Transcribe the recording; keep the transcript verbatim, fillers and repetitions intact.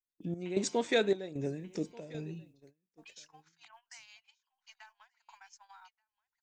Ninguém desconfia dele ainda, né? Total. Desconfiam dele e da mãe que começam a